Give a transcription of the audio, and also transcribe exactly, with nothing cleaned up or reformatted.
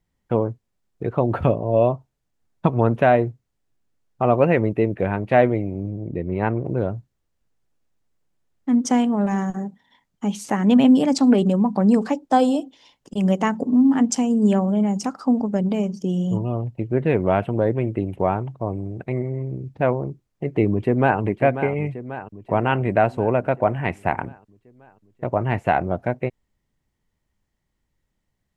thôi, chứ không có học món chay. Hoặc là có thể mình tìm cửa hàng chay mình để mình ăn cũng được. Ăn chay hoặc là hải sản, nhưng mà em nghĩ là trong đấy nếu mà có nhiều khách Tây ấy thì người ta cũng ăn chay nhiều nên là chắc không có vấn đề gì. Đúng rồi, thì cứ thể vào trong đấy mình tìm quán. Còn anh theo anh tìm ở trên mạng thì các cái quán ăn thì đa số là các quán hải sản, các quán hải sản và các cái